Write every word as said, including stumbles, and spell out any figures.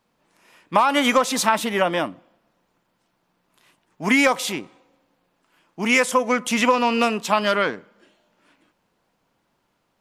만일 이것이 사실이라면 우리 역시 우리의 속을 뒤집어 놓는 자녀를